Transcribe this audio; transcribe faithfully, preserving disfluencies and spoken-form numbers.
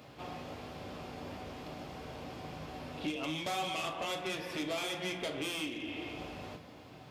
कि अंबा माता के सिवाय भी कभी